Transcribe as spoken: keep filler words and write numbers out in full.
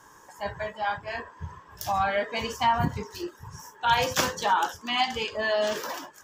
Step पर जाकर। और ट्वेंटी सेवन फिफ्टी सताईस पचास मैं